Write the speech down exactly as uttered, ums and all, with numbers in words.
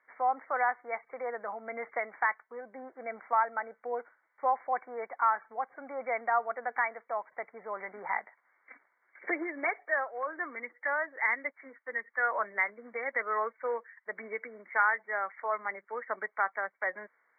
Informed for us yesterday that the Home Minister, in fact, will be in Imphal, Manipur for forty-eight hours. What's on the agenda? What are the kind of talks that he's already had? So he's met uh, all the ministers and the Chief Minister on landing there. There were also the B J P in charge uh, for Manipur, Sambit Pata's presence